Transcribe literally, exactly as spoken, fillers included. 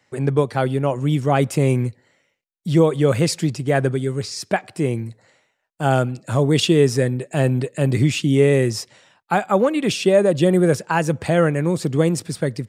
in the book how you're not rewriting your your history together, but you're respecting um, her wishes and and and who she is. I, I want you to share that journey with us as a parent and also Dwayne's perspective